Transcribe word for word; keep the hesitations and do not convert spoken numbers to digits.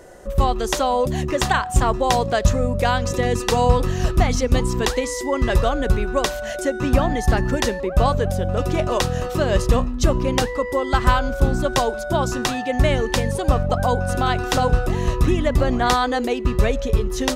For the soul, cause that's how all the true gangsters roll. Measurements for this one are gonna be rough. To be honest, I couldn't be bothered to look it up. First up, chuck in a couple of handfuls of oats, pour some vegan milk in, some of the oats might float. Peel a banana, maybe break it in two.